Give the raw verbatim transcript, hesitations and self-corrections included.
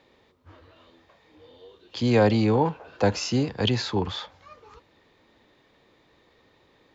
киа рио такси ресурс